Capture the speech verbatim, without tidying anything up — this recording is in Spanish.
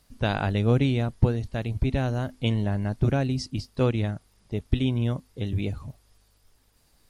Esta alegoría puede estar inspirada en la Naturalis Historia de Plinio el Viejo.